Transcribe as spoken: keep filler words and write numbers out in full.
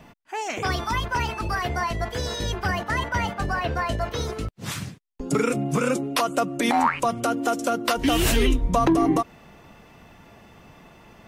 Hey! Boy, boy, boy, boy, boy, boy, boy, boy, boy, boy, boy, boy. Brr, brr, patapim, patatatatapim, ba, ba, ba.